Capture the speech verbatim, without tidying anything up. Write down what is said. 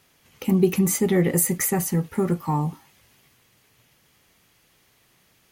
can be considered a successor protocol.